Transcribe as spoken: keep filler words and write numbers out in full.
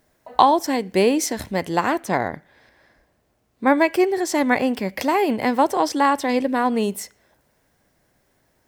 Altijd bezig met later. Maar mijn kinderen zijn maar één keer klein. En wat als later helemaal niet